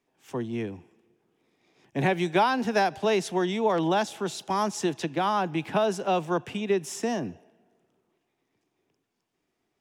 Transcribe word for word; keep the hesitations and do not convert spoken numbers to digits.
for you? And have you gotten to that place where you are less responsive to God because of repeated sin?